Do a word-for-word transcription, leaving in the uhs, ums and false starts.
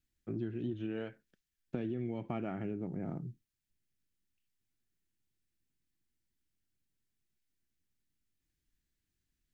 嗯就是一直在英国发展还是怎么样？